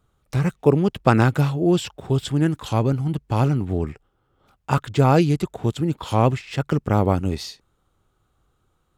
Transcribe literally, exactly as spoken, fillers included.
ترک كورمُت پناہ گاہ اوس كھوژوٕنین خوابن ہُند پالن وول ، اكھ جاے ییتہِ كھوژوٕنہِ خواب شكل پراوان ٲسۍ ۔